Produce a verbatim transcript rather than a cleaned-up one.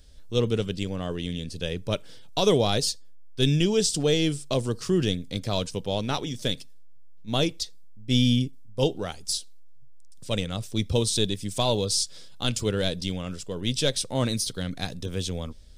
A little bit of a D one R reunion today. But otherwise, the newest wave of recruiting in college football, not what you think, might be boat rides. Funny enough, we posted, if you follow us on Twitter at D one underscore rejects or on Instagram at Division One,